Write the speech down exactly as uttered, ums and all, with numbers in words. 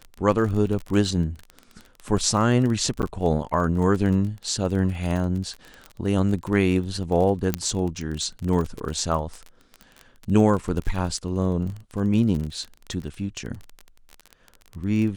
brotherhood uprisen. For sign reciprocal our northern, southern hands lay on the graves of all dead soldiers, north or south, nor for the past alone, for meanings to the future. Reeve